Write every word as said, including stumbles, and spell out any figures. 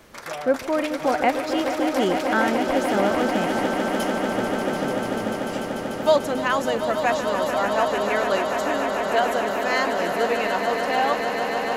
Reporting for F G T V, I'm Priscilla Ortega. Fulton housing professionals are helping nearly two dozen families living in a hotel